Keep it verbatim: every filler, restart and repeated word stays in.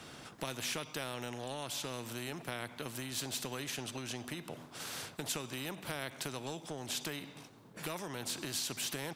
by the shutdown and loss of the impact of these installations losing people. And so the impact to the local and state governments is substantial.